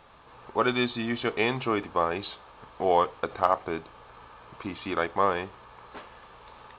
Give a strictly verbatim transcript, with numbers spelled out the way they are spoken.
What it is, you use your Android device or a tablet P C like mine,